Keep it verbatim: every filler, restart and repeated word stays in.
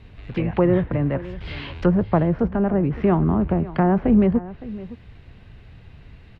puede desprenderse. Entonces, para eso está la revisión, ¿no? Cada seis meses